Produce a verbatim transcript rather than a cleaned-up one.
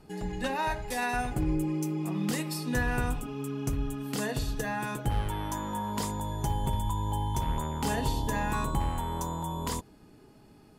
Dark out, I'm mixed now, fleshed out, fleshed out.